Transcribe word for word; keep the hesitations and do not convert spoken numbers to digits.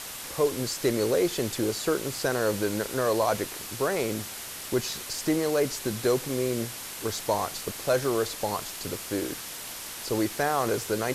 potent stimulation to a certain center of the neurologic brain, which stimulates the dopamine response, the pleasure response to the food. So we found as the